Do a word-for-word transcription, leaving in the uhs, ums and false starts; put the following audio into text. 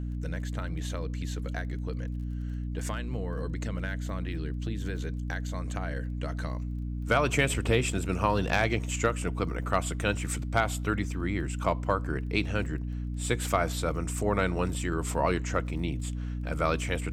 the next time you sell a piece of ag equipment. To find more or become an Axon dealer, please visit axon tire dot com. Valley Transportation has been hauling ag and construction equipment across the country for the past thirty-three years. Call Parker at eight hundred, six five seven, four nine one zero for all your trucking needs. At Valley Transportation